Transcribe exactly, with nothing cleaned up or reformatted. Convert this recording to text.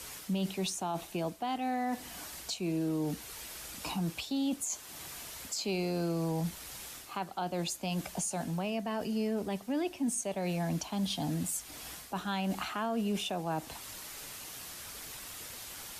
make yourself feel better, to compete, to have others think a certain way about you. Like, really consider your intentions behind how you show up